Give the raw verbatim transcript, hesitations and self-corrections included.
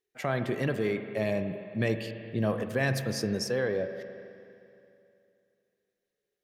trying to innovate and make, you know, advancements in this area.